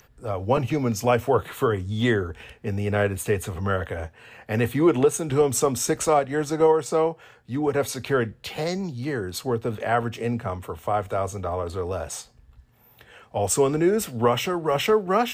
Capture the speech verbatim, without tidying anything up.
uh, one human's life work for a year in the United States of America. And if you had listened to him some six odd years ago or so, you would have secured ten years worth of average income for five thousand dollars or less. Also in the news, Russia, Russia, Russia.